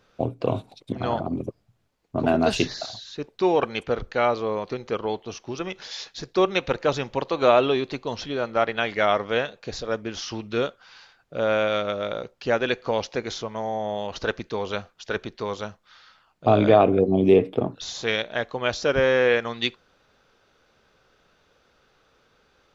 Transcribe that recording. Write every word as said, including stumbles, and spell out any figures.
molto. No. Eh, non è una Comunque, se, città. se torni per caso, ti ho interrotto, scusami, se torni per caso in Portogallo, io ti consiglio di andare in Algarve, che sarebbe il sud, eh, che ha delle coste che sono strepitose, strepitose. Eh, Algarve, mi hai detto. se è come essere, non dico